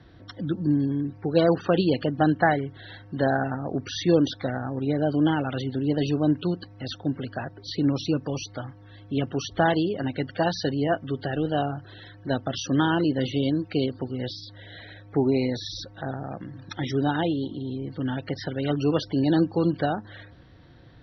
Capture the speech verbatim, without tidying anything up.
poder oferir aquest ventall d'opcions que hauria de donar la regidoria de joventut és complicat si no s'hi aposta, i apostar-hi en aquest cas seria dotar-ho de, de personal i de gent que pogués, pogués eh, ajudar i, i donar aquest servei als joves, tenint en compte